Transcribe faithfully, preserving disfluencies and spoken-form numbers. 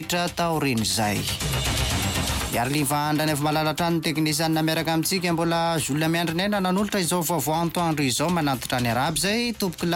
Taoriny zay Yarlivan nef malalatra ny teknisianina miaraka amintsika mbola Jules Miandrinena nanolotra izao vaovao antoandro izao manatitra ny araby zay tompoko